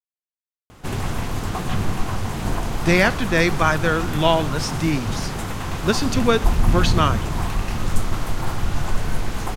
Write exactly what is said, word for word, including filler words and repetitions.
day after day by their lawless deeds. Listen to what verse nine.